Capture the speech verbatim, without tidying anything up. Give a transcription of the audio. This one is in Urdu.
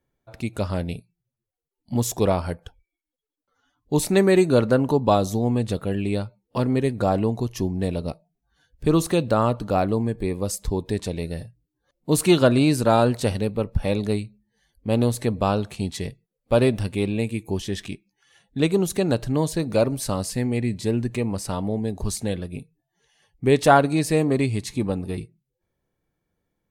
کی کہانی مسکراہٹ۔ اس نے میری گردن کو بازوؤں میں جکڑ لیا اور میرے گالوں کو چومنے لگا، پھر اس کے دانت گالوں میں پیوست ہوتے چلے گئے۔ اس کی غلیظ رال چہرے پر پھیل گئی۔ میں نے اس کے بال کھینچے، پرے دھکیلنے کی کوشش کی، لیکن اس کے نتنوں سے گرم سانسیں میری جلد کے مساموں میں گھسنے لگیں۔ بے چارگی سے میری ہچکی بند گئی۔